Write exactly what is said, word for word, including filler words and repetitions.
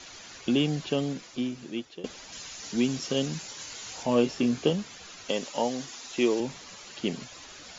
Lim Cherng Yih Richard, Vincent Hoisington, and Ong Tjoe Kim.